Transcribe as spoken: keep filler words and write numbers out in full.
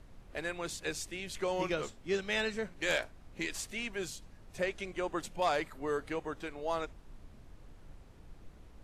And then was, as Steve's going. He goes, "You're the manager?" Yeah. He, Steve is taking Gilbert's bike where Gilbert didn't want it